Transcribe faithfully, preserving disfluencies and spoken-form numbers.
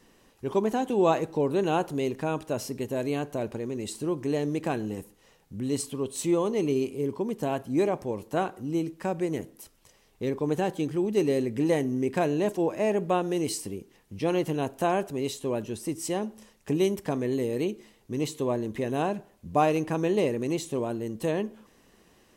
Il-Komitat huwa ikkoordinat mill-Kap tas-Segretarjat tal-Prim Ministru Glenn Micallef bl-istruzzjoni li il-Komitat jirrapporta lill-Kabinett. Il-Komitat jinkludi lil Glenn Micallef u erba' ministri: Jonathan Attard, Ministru għall-Ġustizzja, Clint Camilleri, Ministru għall-Impjanar, Byron Camilleri, Ministru għall-Intern,